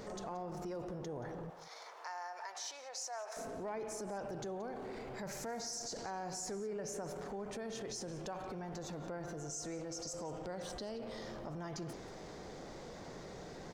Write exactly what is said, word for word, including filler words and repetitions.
of The Open Door. Um, and she herself writes about the door. Her first uh, surrealist self-portrait, which sort of documented her birth as a surrealist, is called Birthday of nineteen